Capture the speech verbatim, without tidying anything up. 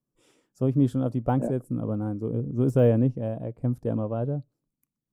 soll ich mich schon auf die Bank ja. setzen? Aber nein, so, so ist er ja nicht. Er, er kämpft ja immer weiter.